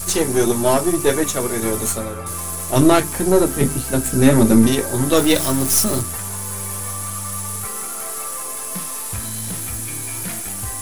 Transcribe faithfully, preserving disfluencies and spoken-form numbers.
çeviriyordu. Mavi bir deve çeviriyordu sanırım. Onun hakkında da pek bir şey hatırlayamadım. Bir, onu da bir anlatsana.